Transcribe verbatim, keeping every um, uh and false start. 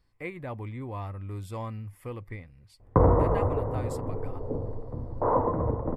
A W R Luzon, Philippines. Dadako na tayo sa pag